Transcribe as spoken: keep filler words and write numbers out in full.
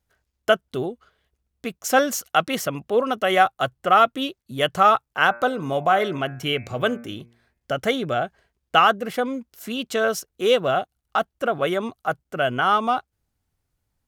तत्तु पिक्सल्स् अपि सम्पूर्णतया अत्रापि यथा आपल् मोबैल् मध्ये भवन्ति तथैव तादृशं फीचर्स् एव अत्र वयम् अत्र नाम